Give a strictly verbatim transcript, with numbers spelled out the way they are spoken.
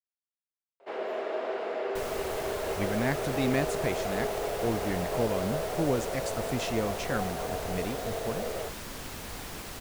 We enacted the Emancipation Act, Olivier Nicolon, who was ex officio chairman of the committee, reported.